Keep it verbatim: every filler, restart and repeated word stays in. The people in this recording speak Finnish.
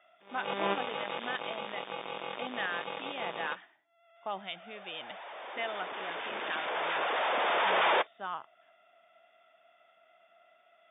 Mä huomasin, että mä en enää tiedä kauhean hyvin sellaisia sisältöjä, joissa